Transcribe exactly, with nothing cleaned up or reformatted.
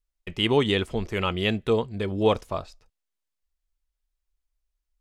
objetivo y el funcionamiento de WordFast.